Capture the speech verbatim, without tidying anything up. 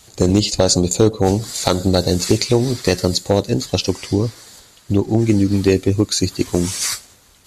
der nicht weißen Bevölkerung fanden bei der Entwicklung der Transportinfrastruktur nur ungenügende Berücksichtigung.